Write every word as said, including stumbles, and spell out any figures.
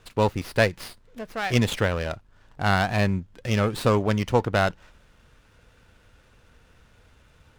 wealthy states. That's right. In Australia. Uh, and, you know, so when you talk about